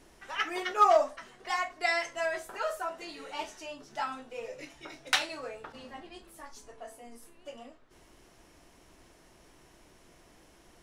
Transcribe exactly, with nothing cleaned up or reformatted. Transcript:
We know that there, there is still something you exchange down there. Anyway, you can even touch the person's thing.